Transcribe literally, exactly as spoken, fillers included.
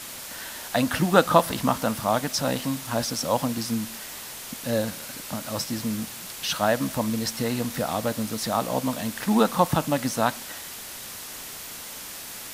Ein kluger Kopf, ich mache dann Fragezeichen, heißt es auch in diesem, äh, aus diesem Schreiben vom Ministerium für Arbeit und Sozialordnung. Ein kluger Kopf hat mal gesagt,